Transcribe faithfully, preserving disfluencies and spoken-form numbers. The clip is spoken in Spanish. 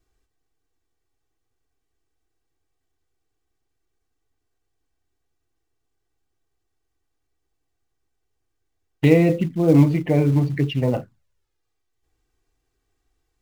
¿Qué tipo de música es música chilena?